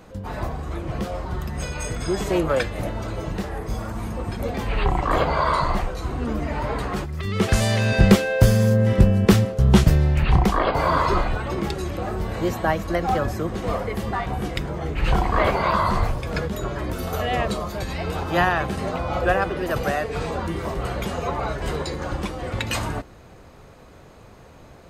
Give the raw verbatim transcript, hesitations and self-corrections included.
Good savor. This nice lentil soup. This nice. Yeah, you gotta have it with the bread.